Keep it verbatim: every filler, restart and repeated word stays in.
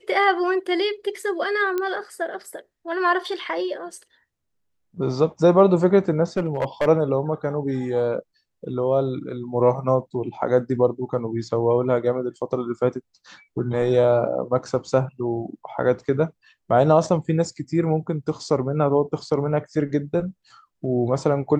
اكتئاب، وانت ليه بتكسب وانا عمال اخسر اخسر وانا ما اعرفش الحقيقة اصلا. بالظبط، زي برضو فكرة الناس اللي مؤخرا اللي هم كانوا بي اللي هو المراهنات والحاجات دي برضو كانوا بيسوقوا لها جامد الفترة اللي فاتت، وإن هي مكسب سهل وحاجات كده. مع إن أصلا في ناس كتير ممكن تخسر منها، تقعد تخسر منها كتير جدا. ومثلا كل